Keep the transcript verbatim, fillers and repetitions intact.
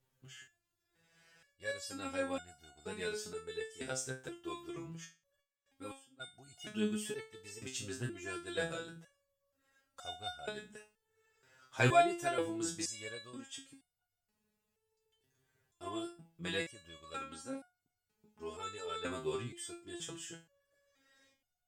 Yarısına hayvani duygular, yarısına meleki hasletler doldurulmuş. Ve aslında bu iki duygu sürekli bizim içimizde mücadele halinde, kavga halinde. Hayvani tarafımız bizi yere doğru çekiyor. Ama meleki duygularımız da ruhani aleme doğru yükseltmeye çalışıyor.